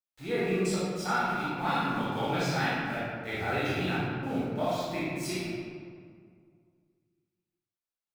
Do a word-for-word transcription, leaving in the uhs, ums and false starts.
Si è insozzati quando, come sempre, e la regina un po' stizzì.